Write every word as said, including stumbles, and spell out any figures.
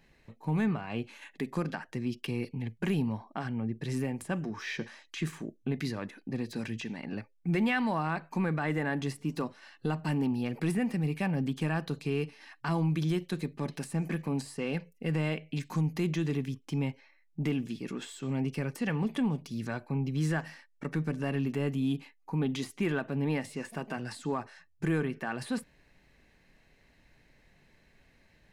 Come mai? Ricordatevi che nel primo anno di presidenza Bush ci fu l'episodio delle Torri Gemelle. Veniamo a come Biden ha gestito la pandemia. Il presidente americano ha dichiarato che ha un biglietto che porta sempre con sé ed è il conteggio delle vittime del virus, una dichiarazione molto emotiva, condivisa proprio per dare l'idea di come gestire la pandemia sia stata la sua priorità. La sua